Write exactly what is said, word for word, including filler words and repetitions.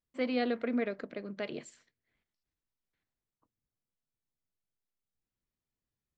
Sería lo primero que preguntarías.